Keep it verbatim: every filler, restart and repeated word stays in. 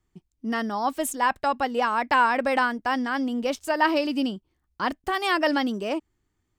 ನನ್ ಆಫೀಸ್ ಲ್ಯಾಪ್‌ಟಾಪಲ್ಲಿ ಆಟ ಆಡ್ಬೇಡ ಅಂತ ನಾನ್ ನಿಂಗೆಷ್ಟ್ ಸಲ ಹೇಳಿದೀನಿ, ಅರ್ಥನೇ ಆಗಲ್ವಾ ನಿಂಗೆ?